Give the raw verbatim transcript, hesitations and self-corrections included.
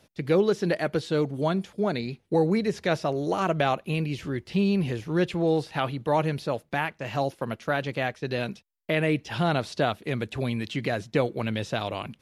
to go listen to episode one twenty, where we discuss a lot about Andy's routine, his rituals, how he brought himself back to health from a tragic accident, and a ton of stuff in between that you guys don't want to miss out on.